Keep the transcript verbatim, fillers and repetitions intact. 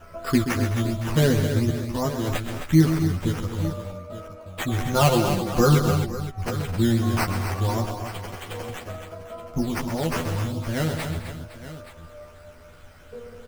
frequently carrying his progress fearful difficult. She was not only burdened with weariness and exhaustion, but was also embarrassed.